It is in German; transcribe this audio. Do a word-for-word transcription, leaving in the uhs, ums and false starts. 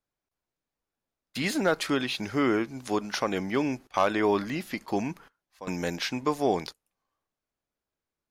Diese natürlichen Höhlen wurden schon im jungen Paläolithikum von Menschen bewohnt.